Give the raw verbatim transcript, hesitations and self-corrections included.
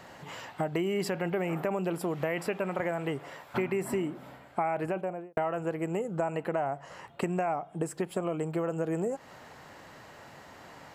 DE set అంటే మీకు ఇంతకుముందు తెలుసు డైట్ సెట్ అంటారు కదండి, టీటీసీ ఆ రిజల్ట్ అనేది రావడం జరిగింది. దాన్ని ఇక్కడ కింద డిస్క్రిప్షన్లో లింక్ ఇవ్వడం జరిగింది.